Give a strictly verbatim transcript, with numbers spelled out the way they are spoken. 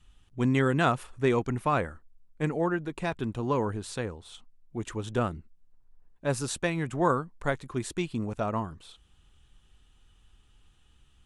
When near enough, they opened fire, and ordered the captain to lower his sails, which was done, as the Spaniards were, practically speaking, without arms.